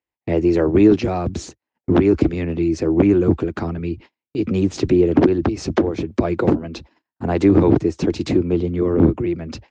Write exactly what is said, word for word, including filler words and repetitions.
Uh, these are real jobs, real communities, a real local economy. It needs to be and it will be supported by government. And I do hope this thirty-two million euro agreement